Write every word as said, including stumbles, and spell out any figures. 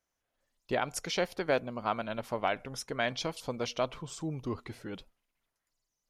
Die Amtsgeschäfte werden im Rahmen einer Verwaltungsgemeinschaft von der Stadt Husum durchgeführt.